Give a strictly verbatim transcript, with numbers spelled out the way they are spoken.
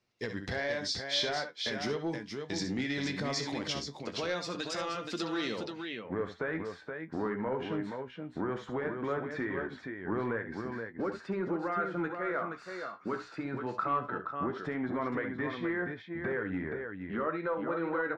Every pass, every pass shot, shot, and dribble, and dribble is immediately, is immediately consequential. consequential. The playoffs are the, the time for the, the real. For the real. Real stakes, real, stakes, real emotions, real, emotions, real sweat, real blood, and tears, tears, real legacy. Real legacy. Which teams will Which rise teams from the chaos? chaos? Which teams Which will conquer? conquer? Which team is going to make this year their year? You already know when and where to